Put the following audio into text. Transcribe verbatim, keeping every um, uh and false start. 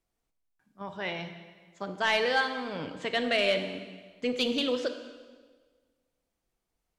โอเคสนใจเรื่อง Second Brain จริงๆที่รู้สึก